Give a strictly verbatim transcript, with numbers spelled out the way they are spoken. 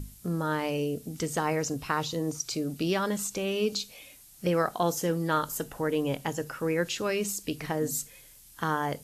my desires and passions to be on a stage, they were also not supporting it as a career choice because uh,